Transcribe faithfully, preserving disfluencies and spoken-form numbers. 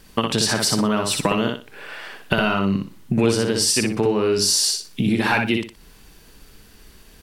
not just have someone else run it? Um, was it as simple as you had your